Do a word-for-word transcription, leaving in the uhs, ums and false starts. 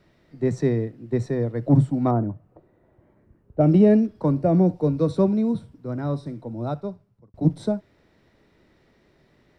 de ese, de ese recurso humano. También contamos con dos ómnibus donados en comodato por CUTSA.